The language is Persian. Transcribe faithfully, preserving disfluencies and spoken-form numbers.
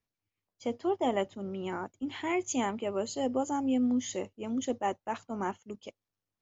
چطور دلتون میاد؟ این هرچی هم که باشه بازم یه موشه، یه موش بدبخت و مفلوکه.